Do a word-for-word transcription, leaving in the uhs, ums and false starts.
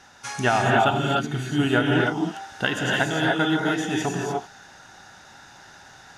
Ja, ja. Ich habe immer das Gefühl, ja gut, da ist es kein Neujucker gewesen. Ich hoffe,